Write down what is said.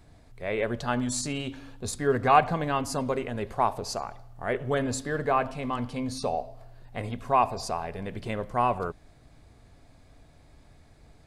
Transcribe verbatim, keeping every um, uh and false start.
Okay, every time you see the Spirit of God coming on somebody and they prophesy. All right, when the Spirit of God came on King Saul and he prophesied and it became a proverb,